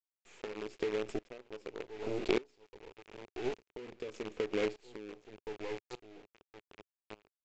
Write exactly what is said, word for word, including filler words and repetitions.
voll ist der ganze Tag, was aber gut ist. Und das im Vergleich zu